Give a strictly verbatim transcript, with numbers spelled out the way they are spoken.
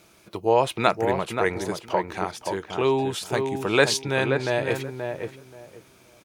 The Wasp, and that pretty much brings this podcast to a close. Thank you for listening. Uh, if